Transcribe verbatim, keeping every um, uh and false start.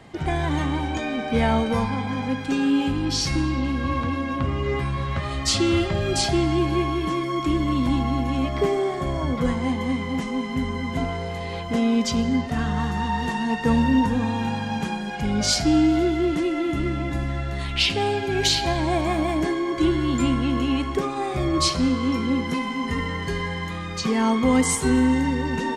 代表我的心，轻轻的一个吻，已经打动我的心，深深的一段情，叫我思